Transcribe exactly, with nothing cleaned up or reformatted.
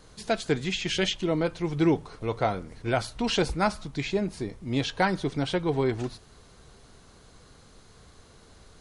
trzysta czterdzieści sześć kilometrów dróg lokalnych. Dla stu szesnastu tysięcy mieszkańców naszego województwa